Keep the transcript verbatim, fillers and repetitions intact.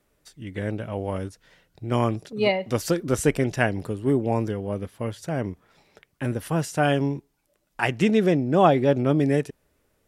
Uganda Awards, not yes. the the second time, because we won the award the first time. And the first time, I didn't even know I got nominated.